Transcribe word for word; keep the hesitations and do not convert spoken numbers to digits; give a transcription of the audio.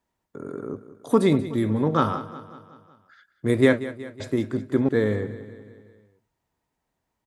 うー個人っていうものが、メディアしていくってもて